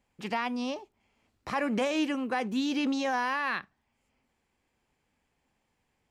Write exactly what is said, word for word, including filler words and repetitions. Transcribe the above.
줄 아니? 바로 내 이름과 네 이름이야.